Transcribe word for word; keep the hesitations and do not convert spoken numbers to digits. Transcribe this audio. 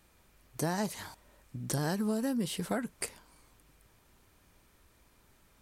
Der, der var det mye folk.